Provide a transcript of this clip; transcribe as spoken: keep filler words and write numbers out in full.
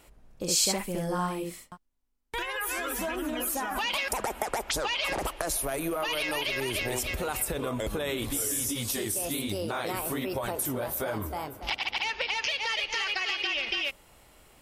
is Sheffield Live. That's right, you already know what it is, man. It's Platinum Plates, D J Ski, ninety-three point two F M.